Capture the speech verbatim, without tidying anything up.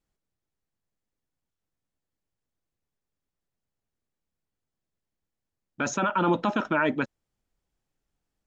بس انا انا متفق معاك. بس